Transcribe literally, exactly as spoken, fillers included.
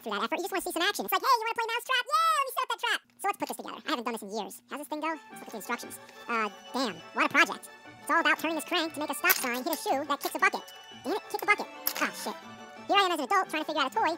through that effort. You just want to see some action. It's like, hey, you want to play Mousetrap? Yeah, let me set up that trap. So let's put this together. I haven't done this in years. How's this thing go? Let's look at the instructions. Uh, damn, what a project. It's all about turning this crank to make a stop sign hit a shoe that kicks a bucket. Damn it, kick the bucket. Oh, shit. Here I am as an adult trying to figure out a toy